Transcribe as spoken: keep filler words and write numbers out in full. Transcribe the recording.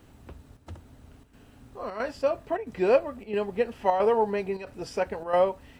All right, so pretty good. We're, you know, we're getting farther. We're making up the second row.